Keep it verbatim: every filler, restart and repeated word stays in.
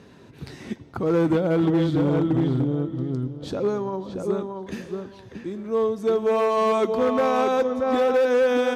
کار دل میشه شب ما این روز وا کند گره